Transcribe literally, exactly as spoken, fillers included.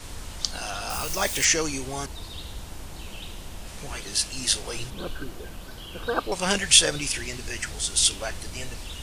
Uh, I would like to show you one quite as easily. A sample of one hundred seventy-three individuals is selected. The